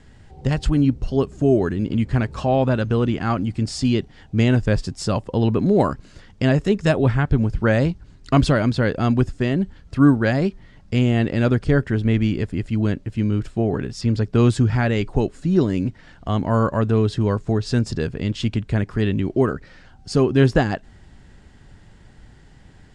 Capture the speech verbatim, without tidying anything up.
that's when you pull it forward and, and you kind of call that ability out, and you can see it manifest itself a little bit more. And I think that will happen with Rey. I'm sorry, I'm sorry, um, with Finn through Rey and, and other characters. Maybe if, if you went if you moved forward, it seems like those who had a quote feeling um, are are those who are force sensitive, and she could kind of create a new order. So there's that.